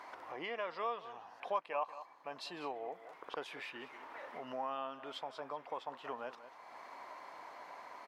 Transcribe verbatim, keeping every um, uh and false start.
Vous voyez la jauge, trois quarts, vingt-six euros, ça suffit, au moins deux cent cinquante à trois cents kilomètres.